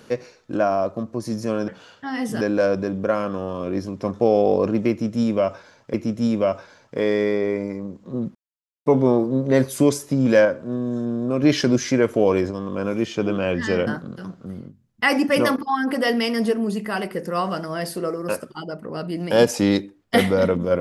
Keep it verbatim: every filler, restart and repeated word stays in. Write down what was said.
la composizione Ah, esatto. del, del brano risulta un po' ripetitiva, ripetitiva, eh, mh, proprio nel suo stile, mh, non riesce ad uscire fuori, secondo me, non riesce ad emergere. Esatto. Mm, mm. Eh, dipende un No, po' anche dal manager musicale che trovano, eh, sulla loro eh, strada, eh probabilmente. sì, è vero, è vero.